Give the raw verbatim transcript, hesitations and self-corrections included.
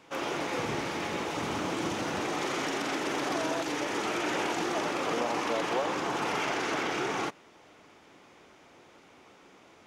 Jaguar.